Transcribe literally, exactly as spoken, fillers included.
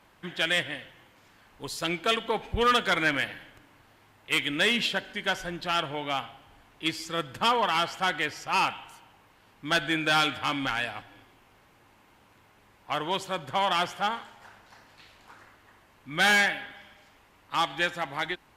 चले हैं, उस संकल्प को पूर्ण करने में एक नई शक्ति का संचार होगा। इस श्रद्धा और आस्था के साथ मैं दीनदयाल धाम में आया हूं, और वो श्रद्धा और आस्था मैं आप जैसा भाग्य